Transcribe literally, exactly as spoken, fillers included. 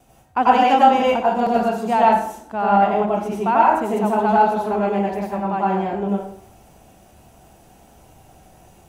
Agrair també a tots els associats que heu participat, sense vosaltres segurament aquesta campanya no